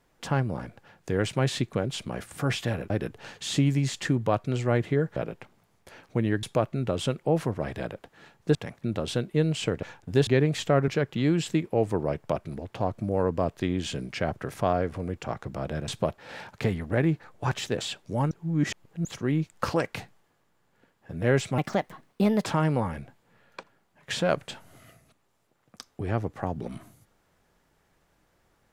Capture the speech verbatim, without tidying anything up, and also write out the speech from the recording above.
timeline. There's my sequence, my first edit. I did. See these two buttons right here? Edit. When your button doesn't overwrite edit. This thing doesn't insert it. This getting started check, use the overwrite button. We'll talk more about these in chapter five when we talk about edits. But okay, you ready? Watch this. One, two, three, click. And there's my clip in the timeline. Except we have a problem.